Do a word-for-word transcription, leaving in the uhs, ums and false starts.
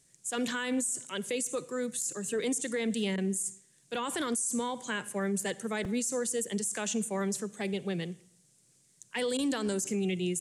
sometimes on Facebook groups or through Instagram D Ms, but often on small platforms that provide resources and discussion forums for pregnant women. I leaned on those communities